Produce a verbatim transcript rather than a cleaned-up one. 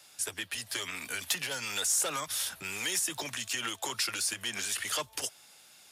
Sa pépite Tidjane Salin, mais c'est compliqué. Le coach de C B nous expliquera pourquoi.